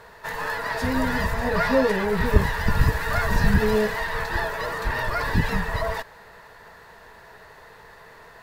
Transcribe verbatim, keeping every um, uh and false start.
今天还有车友就直接。